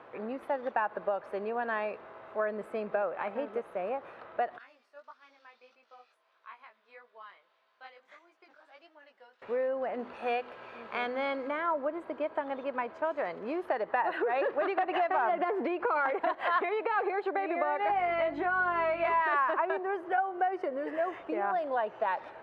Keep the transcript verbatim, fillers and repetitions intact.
And you said it about the books, and you and I were in the same boat. I hate to say it, but I am so behind in my baby books. I have year one, but it was always because I didn't want to go through and pick. Mm-hmm. And then now, what is the gift I'm going to give my children? You said it best, right? What are you going to give them? That's D card. Here you go. Here's your baby Here book. Enjoy. Yeah. I mean, there's no emotion. There's no feeling yeah. like that.